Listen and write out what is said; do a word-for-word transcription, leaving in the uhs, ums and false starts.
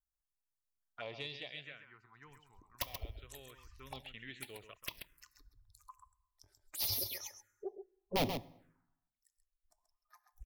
呃，先想一想有什么用处，买了之后使用的频率是多少？